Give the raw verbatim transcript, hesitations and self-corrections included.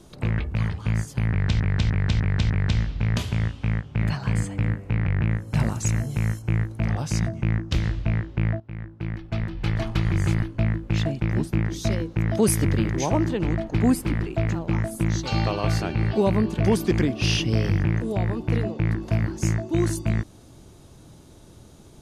Talasanie. Talasanie. Talasanie. Pusti priču. U ovom trenutku. Pusti priču. Talasanje. U ovom trenutku. Pusti priču. U ovom trenutku. Pusti.